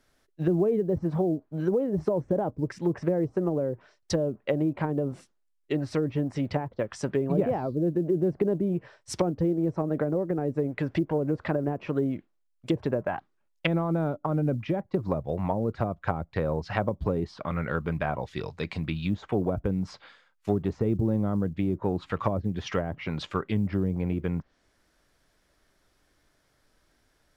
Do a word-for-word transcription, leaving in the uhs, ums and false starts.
the way that this is whole, the way that this is all set up looks looks very similar to any kind of insurgency tactics of being like, yes. yeah, there's going to be spontaneous on the ground organizing because people are just kind of naturally gifted at that. And on a on an objective level, Molotov cocktails have a place on an urban battlefield. They can be useful weapons for disabling armored vehicles, for causing distractions, for injuring, and even